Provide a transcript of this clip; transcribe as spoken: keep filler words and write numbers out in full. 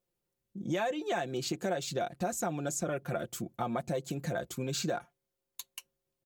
Yarinya mai shekara shida ta samu nasarar karatu a matakin karatu na shida.